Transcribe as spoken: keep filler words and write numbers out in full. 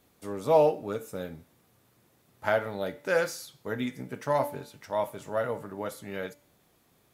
As a result, with a pattern like this, where do you think the trough is? The trough is right over the western United States.